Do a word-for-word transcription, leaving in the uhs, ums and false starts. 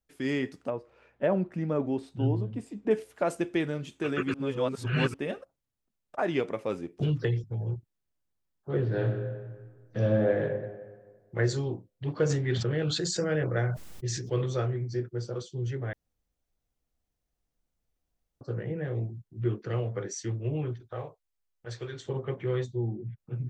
feito e tal. É um clima gostoso que Uhum. se de- ficasse dependendo de televisões com antena, daria pra fazer, pô. Não tem como. Pois é. É, mas o do Casimiro também, eu não sei se você vai lembrar, esse, quando os amigos dele começaram a surgir mais também, né? O Beltrão apareceu muito e tal. Mas quando eles foram campeões do